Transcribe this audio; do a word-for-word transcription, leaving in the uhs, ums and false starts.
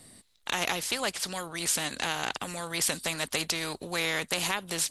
I, I feel like it's more recent, uh, a more recent thing that they do where they have this